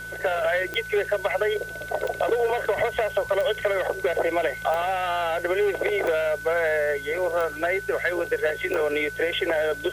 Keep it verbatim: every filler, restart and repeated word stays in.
marka ay jidkii ka baxday adigu marka wax saas oo kale cid kale wax ku gaartay male ah W F P ba yuu raadnayd waxay wada raashin oo nutrition